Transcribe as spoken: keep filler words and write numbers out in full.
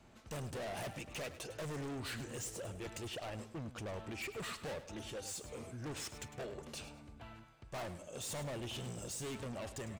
Denn der Happy Cat Evolution ist wirklich ein unglaublich sportliches Luftboot. Beim sommerlichen Segeln auf dem